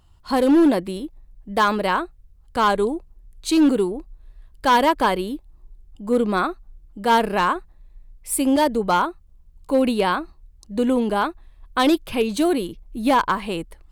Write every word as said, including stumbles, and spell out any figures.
हरमू नदी, दामरा, कारू, चिंगरू, काराकारी, गुरमा, गार्रा, सिंगादुबा, कोडिया, दुलुंगा आणि खैजोरी या आहेत.